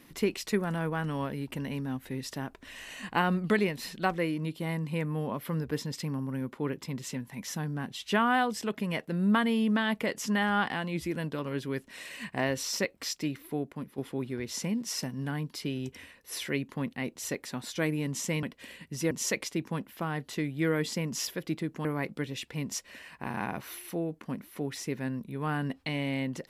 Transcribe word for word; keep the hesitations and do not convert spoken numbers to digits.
Text two one oh one or you can email First Up. Um, brilliant, lovely, and you can hear more from the business team on Morning Report at ten to seven. Thanks so much. Giles, looking at the money markets now, our New Zealand dollar is worth uh, sixty-four point four four U S cents, uh, ninety-three point eight six Australian cent, sixty point five two euro cents, fifty-two point oh eight British pence, uh, four point four seven yuan, and